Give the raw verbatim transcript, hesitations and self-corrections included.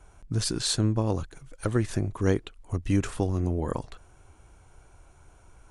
This is symbolic of everything great or beautiful in the world.